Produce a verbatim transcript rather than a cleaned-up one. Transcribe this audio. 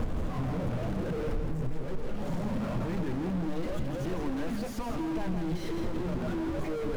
Rue de Lumière, zéro neuf, cent Pamiers.